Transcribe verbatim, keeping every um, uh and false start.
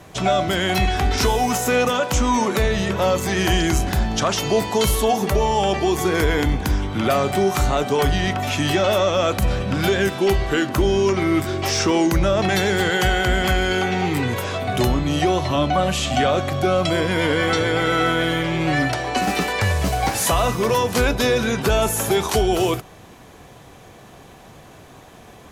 نمن شو سرچو ای عزیز چشم بکو صحبا بزن لدو خدایی کیت لگو پگل شو نمن دنیا همش یک دمن صحرا به دل دست خود